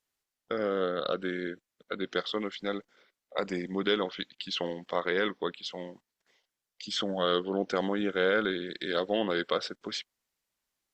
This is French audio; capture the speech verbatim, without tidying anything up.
euh, à des, à des personnes au final, à des modèles en fait, qui sont pas réels, quoi, qui sont, qui sont euh, volontairement irréels. Et, et avant, on n'avait pas cette possibilité.